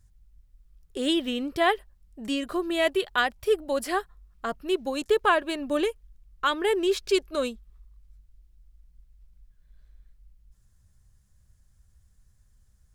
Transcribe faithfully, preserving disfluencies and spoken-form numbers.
এই ঋণটার দীর্ঘমেয়াদী আর্থিক বোঝা আপনি বইতে পারবেন বলে আমরা নিশ্চিত নই।